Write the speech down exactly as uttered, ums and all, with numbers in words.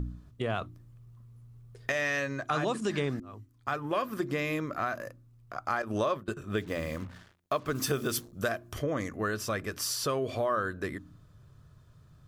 Yeah. And I, I love the game though. I love the game. I I loved the game up until this that point where it's like it's so hard that you're